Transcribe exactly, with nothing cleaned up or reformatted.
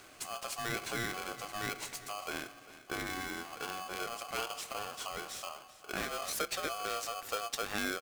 Even such a